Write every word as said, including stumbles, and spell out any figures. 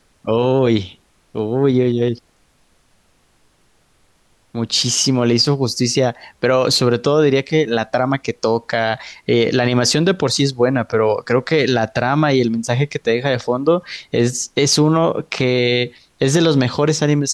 Uy, uy, uy, uy. Muchísimo, le hizo justicia, pero sobre todo diría que la trama que toca, eh, la animación de por sí es buena, pero creo que la trama y el mensaje que te deja de fondo es, es uno que es de los mejores animes